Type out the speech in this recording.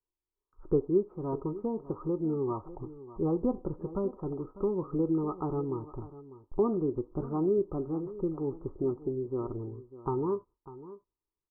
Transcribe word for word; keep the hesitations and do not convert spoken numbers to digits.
В пять вечера отлучается в хлебную лавку, и Альберт просыпается от густого хлебного аромата. Он любит ржаные поджаристые булки с мелкими зернами. Она, она